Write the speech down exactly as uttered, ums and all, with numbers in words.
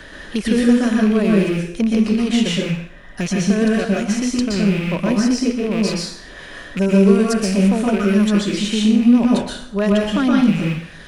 He threw that away with indignation, as he heard her icy tone, for icy it was, though the words came falling out as if she knew not where to find them.